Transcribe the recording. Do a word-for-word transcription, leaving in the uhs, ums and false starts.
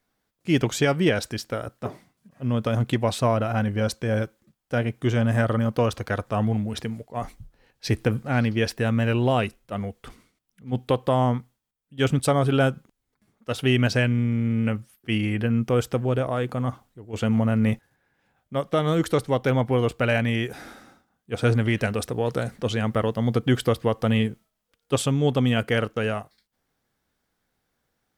kiitoksia viestistä, että noita ihan kiva saada ääniviestejä, ja tämäkin kyseinen herra niin on toista kertaa mun muistin mukaan sitten ääniviestiä meille laittanut. Mutta tota, jos nyt sanon silleen, että tässä viimeisen viidentoista vuoden aikana joku semmoinen, niin no tämä on yksitoista vuotta ilman pudotuspelejä, niin jos ei sinne viisitoista vuoteen tosiaan peruta, mutta yksitoista vuotta, niin tuossa on muutamia kertoja